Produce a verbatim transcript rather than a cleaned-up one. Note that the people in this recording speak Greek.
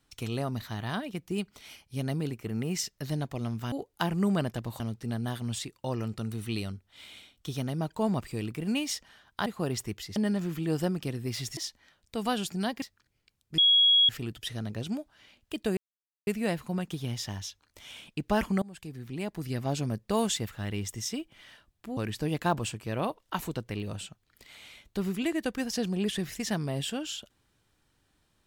Και λέω με χαρά, γιατί για να είμαι ειλικρινής δεν απολαμβάνω, αρνούμαι να τα αποχάνω την ανάγνωση όλων των βιβλίων. Και για να είμαι ακόμα πιο ειλικρινής, αν χωρίς τύψεις. Αν ένα βιβλίο δεν με κερδίσει στις, το βάζω στην άκρη, φίλοι του ψυχαναγκασμού, και το ίδιο εύχομαι και για εσάς. Υπάρχουν όμως και βιβλία που διαβάζω με τόση ευχαρίστηση που χωριστώ για κάμποσο καιρό αφού τα τελειώσω. Το βιβλίο για το οποίο θα σας μιλήσω ευθύς αμέσως